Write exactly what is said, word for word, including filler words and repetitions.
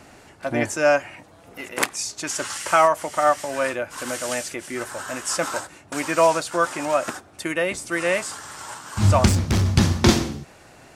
I think yeah. it's a, it's just a powerful, powerful way to, to make a landscape beautiful, and it's simple. And we did all this work in what, two days, three days? It's awesome.